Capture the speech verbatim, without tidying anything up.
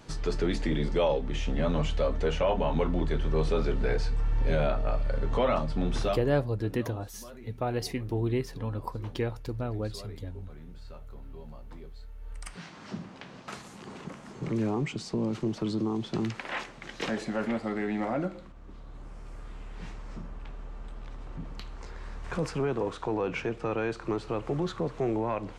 Tas tev iztīrīs galvu bišķiņ, ja, no šitām te šaubām, varbūt, ja tu to sadzirdēsi. Ja, Korāns mums saka... Cadavre de Dédras est par la suite brûlé selon le chroniqueur Thomas Walsingham. Jā, šis cilvēks mums ir zināms, jā. Teiksim, vajag nosaukt viņa vārdu? Kāds ir viedoklis, kolēģi? Šī ir tā reize, kad mēs varētu publiskot kungu vārdu?